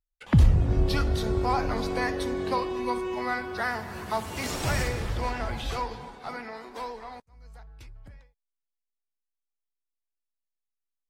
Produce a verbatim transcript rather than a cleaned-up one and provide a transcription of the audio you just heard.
Drip too hard, don't stand too close, you gon' fuck around and drown. Off this way, doing all these shows, I've been on the road.